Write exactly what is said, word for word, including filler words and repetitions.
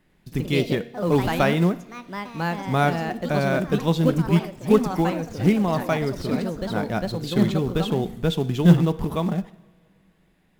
het een keertje over Feyenoord. Maar, maar, maar uh, het, was uh, het was in de rubriek Korte Kort helemaal aan Feyenoord geweest. Nou ja, dat is sowieso best wel, best wel bijzonder in dat programma. Hè?